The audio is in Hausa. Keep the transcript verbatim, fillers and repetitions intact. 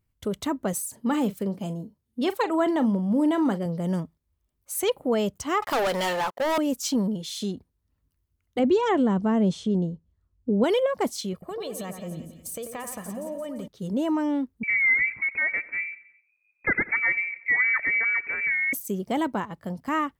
to tabbas mahaifinka ne ya faɗi wannan mummunan maganganun, sai kuwa ya taka wannan rago ya cinye shi. Ɗabi'ar labarin shi ne, wani lokaci ko me za ka yi sai ka samu wanda ke neman su yi galaba a kanka